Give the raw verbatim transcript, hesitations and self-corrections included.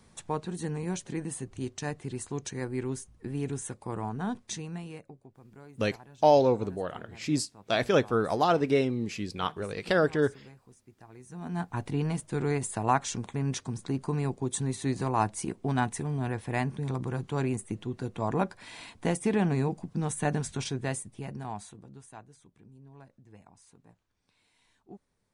Potvrđeno je još trideset četiri slučaja virus, virusa korona, čime je ukupan broj like all over the board on her. She's I feel like for a lot of the game she's not really a character. Hospitalizovana, a trinaestoro je sa lakšom kliničkom slikom i u kućnoj su izolaciji. U nacionalnoj referentnoj laboratoriji instituta Torlak testirano je ukupno sedamsto šezdeset jedna osoba. Do sada su preminule dve osobe.